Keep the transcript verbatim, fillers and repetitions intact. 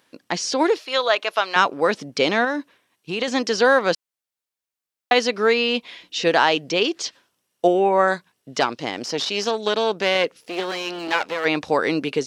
I sort of feel like if I'm not worth dinner, he doesn't deserve a... You guys agree? Should I date or dump him? So she's a little bit feeling not very important because